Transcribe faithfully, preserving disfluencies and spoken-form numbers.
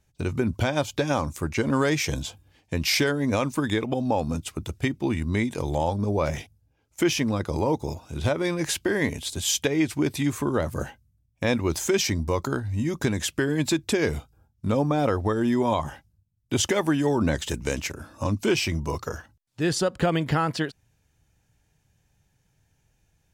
that have been passed down for generations and sharing unforgettable moments with the people you meet along the way. Fishing like a local is having an experience that stays with you forever. And with Fishing Booker, you can experience it too, no matter where you are. Discover your next adventure on Fishing Booker. This upcoming concert